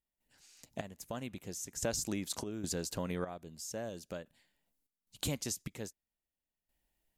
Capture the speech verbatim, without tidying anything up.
And it's funny because success leaves clues, as Tony Robbins says, but you can't just because